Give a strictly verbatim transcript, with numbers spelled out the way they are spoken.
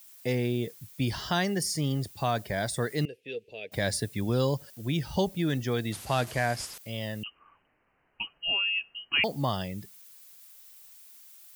a behind-the-scenes podcast, or in-the-field podcast, if you will. We hope you enjoy these podcasts, and don't mind